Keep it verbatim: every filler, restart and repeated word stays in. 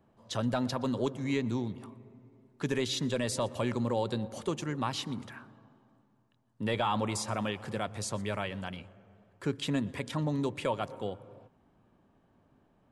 전당 잡은 옷 위에 누우며 그들의 신전에서 벌금으로 얻은 포도주를 마심이니라. 내가 아모리 사람을 그들 앞에서 멸하였나니 그 키는 백향목 높이와 같고